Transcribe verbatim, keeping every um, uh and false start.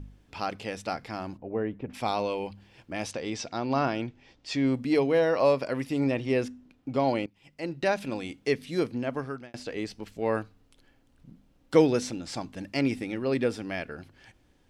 podcast dot com, where you could follow Master Ace online to be aware of everything that he has going. And definitely, if you have never heard Master Ace before, go listen to something, anything. It really doesn't matter.